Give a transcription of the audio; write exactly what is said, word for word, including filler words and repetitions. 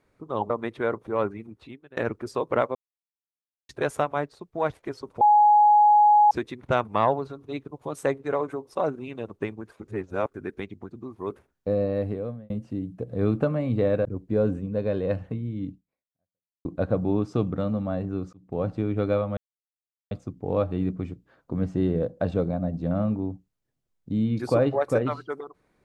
Não, realmente eu era o piorzinho do time, né? Era o que sobrava pra estressar mais de suporte, porque suporte, seu time tá mal, você meio que não consegue virar o jogo sozinho, né? Não tem muito reserva, você depende muito dos outros. É, realmente. Então, eu também já era o piorzinho da galera e acabou sobrando mais o suporte. Eu jogava mais suporte, aí depois comecei a jogar na jungle. E De quais, suporte você tava quais, jogando.